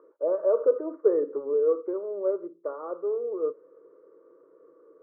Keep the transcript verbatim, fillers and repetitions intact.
É, é o que eu tenho feito. Eu tenho evitado... Eu...